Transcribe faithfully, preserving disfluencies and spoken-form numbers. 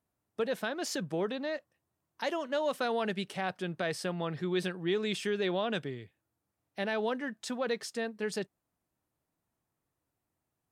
But if I'm a subordinate, I don't know if I want to be captained by someone who isn't really sure they want to be. And I wonder to what extent there's a